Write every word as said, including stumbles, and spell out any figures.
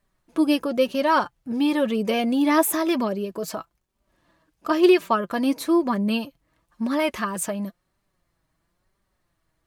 पुगेको देखेर मेरो हृदय निराशाले भरिएको छ। कहिले फर्कनेछु भन्ने मलाई थाहा छैन।